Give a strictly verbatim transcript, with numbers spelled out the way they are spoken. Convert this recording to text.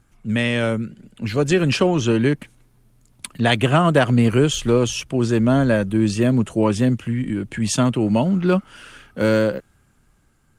Mais euh, je vais dire une chose, Luc. La grande armée russe, là, supposément la deuxième ou troisième plus puissante au monde, là, euh,